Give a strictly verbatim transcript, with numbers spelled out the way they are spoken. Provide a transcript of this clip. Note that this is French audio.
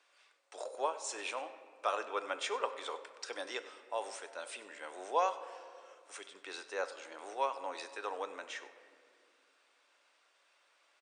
Pourquoi ces gens parlaient de one-man show alors qu'ils auraient pu très bien dire « Oh, vous faites un film, je viens vous voir. Vous faites une pièce de théâtre, je viens vous voir. » Non, ils étaient dans le one-man show.